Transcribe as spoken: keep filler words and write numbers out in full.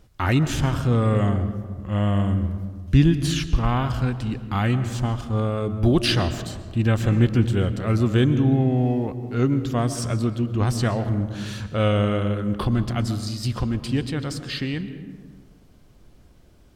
einfache äh, Bildsprache, die einfache Botschaft, die da vermittelt wird. Also wenn du irgendwas, also du, du hast ja auch einen, äh, einen Kommentar, also sie, sie kommentiert ja das Geschehen.